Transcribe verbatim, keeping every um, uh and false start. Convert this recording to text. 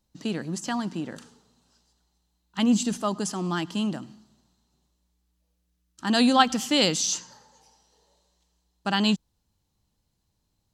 Peter, he was telling Peter, I need you to focus on my kingdom. I know you like to fish, but I need